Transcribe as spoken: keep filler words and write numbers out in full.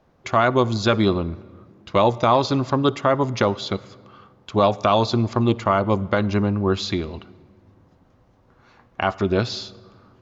tribe of Zebulun, twelve thousand from the tribe of Joseph, twelve thousand from the tribe of Benjamin were sealed. After this,